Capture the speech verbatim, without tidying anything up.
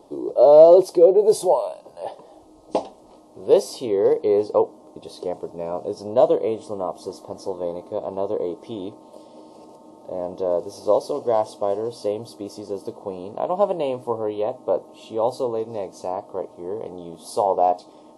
Uh, let's go to this one. This here is, oh, he just scampered now, is another Agelonopsis pennsylvanica, another A P. And uh, this is also a grass spider, same species as the queen. I don't have a name for her yet, but she also laid an egg sac right here, and you saw that